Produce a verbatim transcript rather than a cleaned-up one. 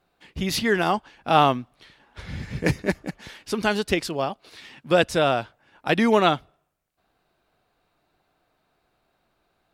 He's here now. Um, sometimes it takes a while. But uh, I do want to